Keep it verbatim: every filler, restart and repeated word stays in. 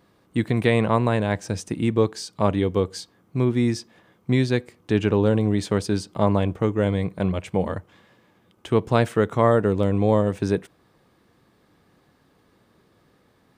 You can gain online access to ebooks, audiobooks, movies, music, digital learning resources, online programming, and much more. To apply for a card or learn more, visit